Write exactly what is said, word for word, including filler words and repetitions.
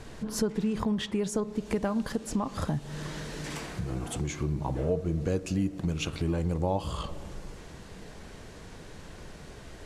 So drin kommst du dir solche Gedanken zu machen? Wenn man zum Beispiel am Abend im Bett liegt, man ist ein bisschen länger wach.